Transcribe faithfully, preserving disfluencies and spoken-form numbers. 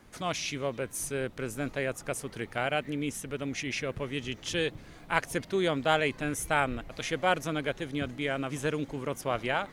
wobec prezydenta Jacka Sutryka. Radni miejscy będą musieli się opowiedzieć, czy akceptują dalej ten stan. A to się bardzo negatywnie odbija na wizerunku Wrocławia.